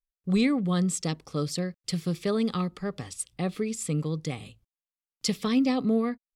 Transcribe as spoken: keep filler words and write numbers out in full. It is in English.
we're one step closer to fulfilling our purpose every single day. To find out more,